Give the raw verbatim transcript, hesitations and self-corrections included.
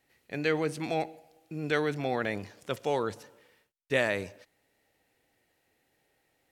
And there was more, there was morning, the fourth day.